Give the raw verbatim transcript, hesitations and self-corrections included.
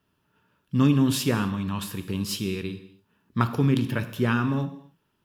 Noi non siamo i nostri pensieri, ma come li trattiamo